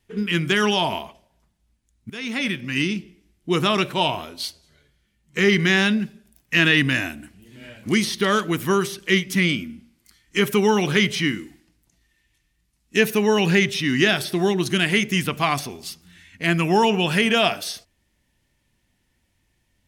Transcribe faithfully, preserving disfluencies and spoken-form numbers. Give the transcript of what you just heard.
in their law. They hated me without a cause. Amen and amen. Amen. We start with verse eighteen. If the world hates you. If the world hates you. Yes, the world was going to hate these apostles. And the world will hate us.